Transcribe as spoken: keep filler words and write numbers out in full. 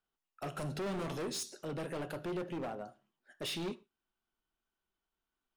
El cantó nord-est alberga la capella privada, així